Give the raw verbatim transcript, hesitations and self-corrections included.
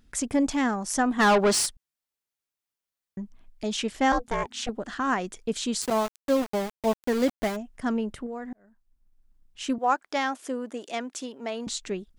Mexican town somehow was, and she felt that she would hide if she saw Silver or Felipe coming toward her. She walked down through the empty main street,